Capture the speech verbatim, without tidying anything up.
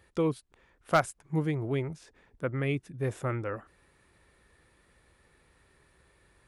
those fast-moving wings that made the thunder.